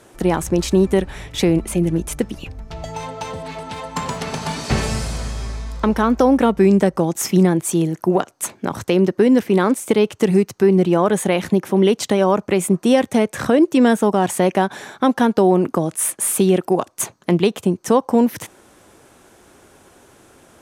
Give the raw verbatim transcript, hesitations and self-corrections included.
Jasmin Schneider, schön sind ihr mit dabei. Am Kanton Graubünden geht es finanziell gut. Nachdem der Bündner Finanzdirektor heute die Bündner Jahresrechnung vom letzten Jahr präsentiert hat, könnte man sogar sagen, am Kanton geht es sehr gut. Ein Blick in die Zukunft